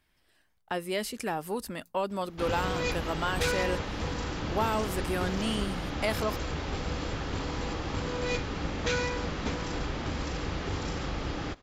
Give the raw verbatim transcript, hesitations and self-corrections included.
אז יש התלהבות מאוד מאוד גדולה ברמה של וואו, זה גאוני, איך לא...